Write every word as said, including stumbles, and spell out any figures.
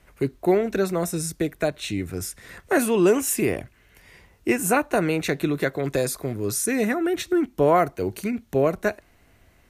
Foi contra as nossas expectativas. Mas o lance é, exatamente aquilo que acontece com você realmente não importa. O que importa